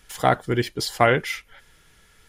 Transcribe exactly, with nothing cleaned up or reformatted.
fragwürdig bis falsch.